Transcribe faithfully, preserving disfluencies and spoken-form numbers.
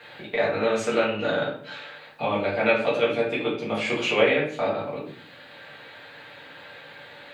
يعني انا مثلا آه، هقول لك، انا الفتره اللي فاتت دي كنت مفشوخ شويه، فهقول